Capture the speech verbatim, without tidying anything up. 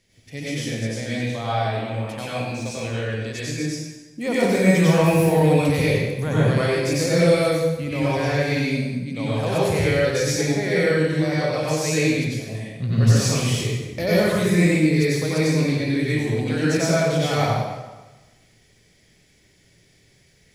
Pension that's managed by, you know, accountants somewhere in the distance. You have to manage your own four oh one k, right? right? right? Instead of, you know, having, you know, health care that's single payer, you have a health savings plan mm-hmm. or some shit. Everything is placed on the individual. When you're inside of a job,